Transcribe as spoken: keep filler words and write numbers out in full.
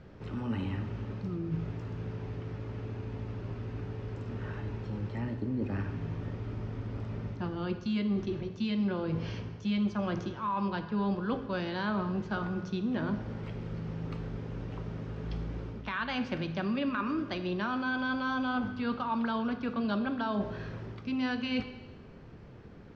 Món này hả? Ừ. Chiên cháo là chín giờ ta. Trời ơi, chiên chị phải chiên rồi, chiên xong rồi chị om cà chua một lúc rồi đó mà không sợ không chín nữa. Cá đây em sẽ phải chấm với mắm, tại vì nó nó nó nó, nó chưa có om lâu, nó chưa có ngấm lắm đâu. Cái cái